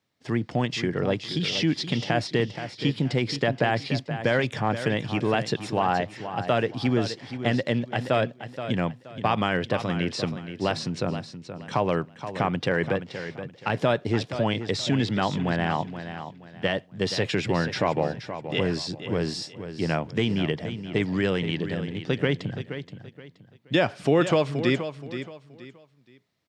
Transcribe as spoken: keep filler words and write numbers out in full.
three-point shooter. Like, he shoots contested. He can take step backs. He's very confident. He lets it fly. I thought it, he was, and and I thought, you know, Bob Myers definitely needs some lessons on color commentary, but I thought his point, as soon as Melton went out, that the Sixers were in trouble, was, was you know, they needed him. They really needed him. And he played great tonight. Yeah, four twelve from deep.